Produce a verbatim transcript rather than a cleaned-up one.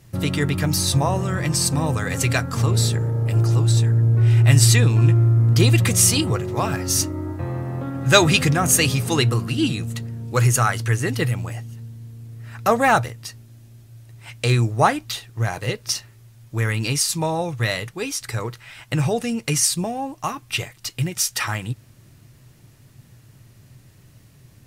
The figure becomes smaller and smaller as it got closer and closer, and soon David could see what it was, though he could not say he fully believed what his eyes presented him with. A rabbit. A white rabbit wearing a small red waistcoat and holding a small object in its tiny